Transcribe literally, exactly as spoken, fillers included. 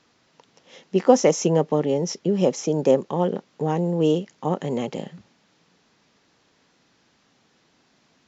Because as Singaporeans, you have seen them all one way or another.